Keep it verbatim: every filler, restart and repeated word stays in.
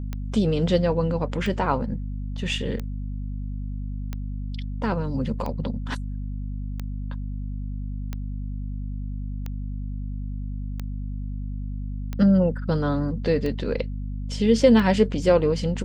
地名真叫温哥华，不是大文，就是大文我就搞不懂。嗯，可能对对对，其实现在还是比较流行